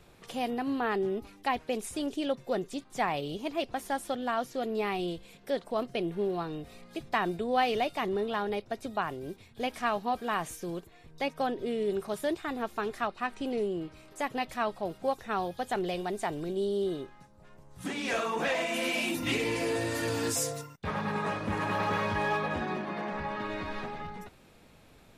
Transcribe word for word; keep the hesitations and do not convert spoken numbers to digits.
แคนน้ำมันกลายเป็นสิ่งที่รบกวนจิตใจเฮ็ดให้ประชาชนลาวส่วนใหญ่เกิดความเป็นห่วงติดตามด้วยรายการเมืองลาวในปัจจุบันและข่าวรอบล่าสุดแต่ก่อนอื่นขอเชิญท่านรับฟังข่าวภาคที่หนึ่งจากนักข่าวของพวกเฮาประจำแรงวันจันทร์มื้อนี้ วี โอ เอ News